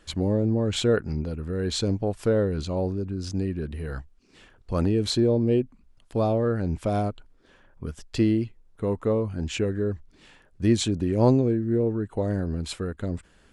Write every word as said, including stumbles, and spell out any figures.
It's more and more certain that a very simple fare is all that is needed here. Plenty of seal meat, flour, and fat, with tea, cocoa, and sugar. These are the only real requirements for a comfortable